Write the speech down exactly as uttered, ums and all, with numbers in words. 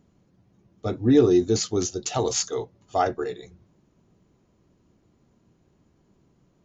But really, this was the telescope vibrating.